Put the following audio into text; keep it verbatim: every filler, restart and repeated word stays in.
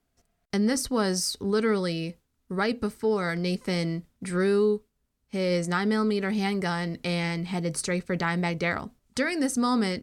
And this was literally right before Nathan drew his nine millimeter handgun and headed straight for Dimebag Darrell. During this moment,